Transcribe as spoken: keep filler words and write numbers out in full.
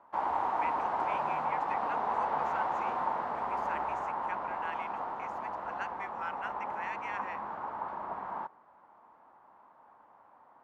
ਮੈਨੂੰ three idiots ਦੇਖਣਾ ਬਹੁਤ ਪਸੰਦ ਸੀ ਕਿਉਂਕਿ ਸਾਡੀ ਸਿੱਖਿਆ ਪ੍ਰਣਾਲੀ ਨੂੰ ਇਸ ਵਿੱਚ ਅਲੱਗ ਵਿਵਹਾਰ ਨਾਲ ਦਿਖਾਇਆ ਗਿਆ ਹੈ।